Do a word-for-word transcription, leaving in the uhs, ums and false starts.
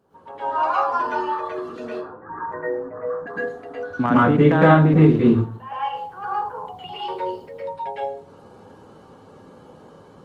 Matikan T V.